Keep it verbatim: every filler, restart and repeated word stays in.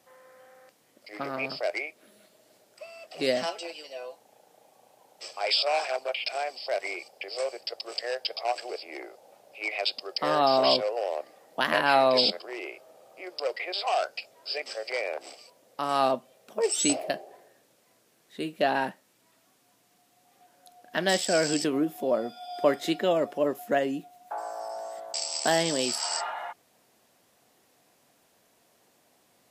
Do you uh, mean Freddy? Yeah. How do you know? I saw how much time Freddy devoted to prepare to talk with you. He has prepared oh, for so long. Wow. Don't you disagree? You broke his heart. Think again. Oh, poor Chica. Chica. I'm not sure who to root for. Poor Chica or poor Freddy. But anyways.